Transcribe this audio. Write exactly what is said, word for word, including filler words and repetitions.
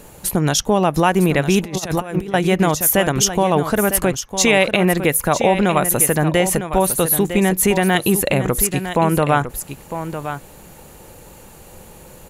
Osnovna škola Vladimira Vidića bila jedna od sedam škola u Hrvatskoj čija je energetska obnova sa sedamdeset posto sufinancirana iz europskih fondova.